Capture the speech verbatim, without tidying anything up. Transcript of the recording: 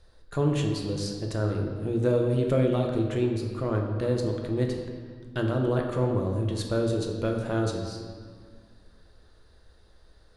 Conscienceless Italian, who, though he very likely dreams of crime, dares not commit it, and unlike Cromwell, who disposes of both houses.